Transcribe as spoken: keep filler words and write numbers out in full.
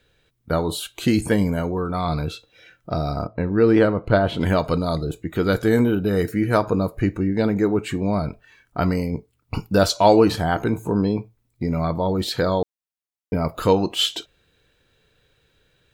That was key thing, that word honest. Uh, and really have a passion to helping others, because at the end of the day, if you help enough people, you're going to get what you want. I mean, that's always happened for me. You know, I've always helped, you know, I've coached,